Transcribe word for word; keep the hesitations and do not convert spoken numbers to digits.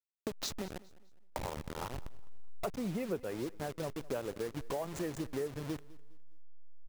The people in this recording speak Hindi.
अच्छा ये बताइए, मैं आपको क्या लग रहा है कि कौन से ऐसे प्लेयर्स हैं जो